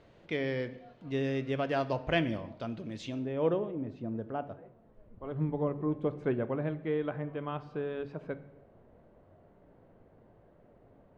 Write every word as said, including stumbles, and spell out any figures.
que lleva ya dos premios, tanto Mesión de Oro y Mesión de Plata. ¿Cuál es un poco el producto estrella? ¿Cuál es el que la gente más eh, se acerca?